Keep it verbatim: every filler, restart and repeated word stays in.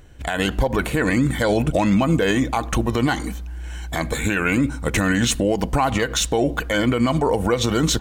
at a public hearing held on Monday, October the ninth. At the hearing, attorneys for the project spoke and a number of residents